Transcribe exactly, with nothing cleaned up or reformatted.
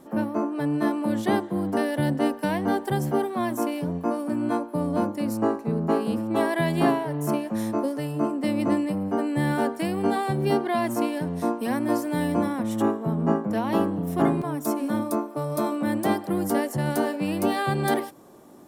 Мене може бути радикальна трансформація, коли навколо тиснуть люди, їхня радіація, коли йде від них негативна вібрація. Я не знаю, нащо вам та інформація. Навколо мене крутяться вільні анархії.